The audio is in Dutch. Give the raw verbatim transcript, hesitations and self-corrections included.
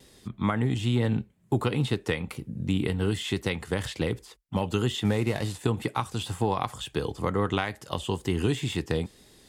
Maar nu zie je een Oekraïnse tank die een Russische tank wegsleept. Maar op de Russische media is het filmpje achterstevoren afgespeeld. Waardoor het lijkt alsof die Russische tank